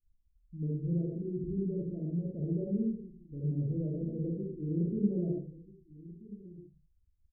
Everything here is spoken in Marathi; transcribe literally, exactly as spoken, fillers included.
मध्यरात्री उठून जर सामना पाहिला मी तर माझं वाटत होतं की ओरडतील मला.